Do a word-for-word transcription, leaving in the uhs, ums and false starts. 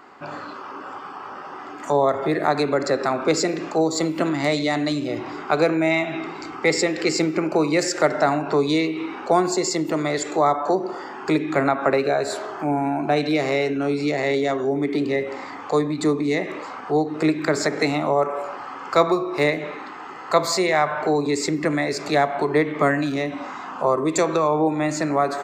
और फिर आगे बढ़ जाता हूँ। पेशेंट को सिम्टम है या नहीं है। अगर मैं पेशेंट के सिम्टम को यस करता हूँ तो ये कौन से सिम्टम है इसको आपको क्लिक करना पड़ेगा। डायरिया है, नोइजिया है या वोमिटिंग है, कोई भी जो भी है वो क्लिक कर सकते हैं। और कब है, कब से आपको ये सिम्टम है इसकी आपको डेट भरनी है। और which of the above mention was